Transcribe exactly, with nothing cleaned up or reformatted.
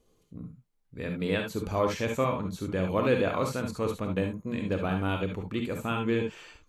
Wer mehr zu Paul Schäffer und zu der Rolle der Auslandskorrespondenten in der Weimarer Republik erfahren will,